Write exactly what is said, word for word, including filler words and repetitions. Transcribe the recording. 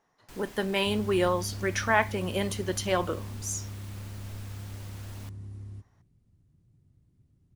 with the main wheels retracting into the tail booms.